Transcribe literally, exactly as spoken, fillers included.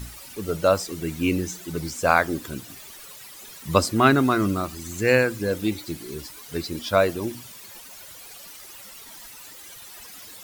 oder das oder jenes über dich sagen könnten. Was meiner Meinung nach sehr, sehr wichtig ist, welche Entscheidung,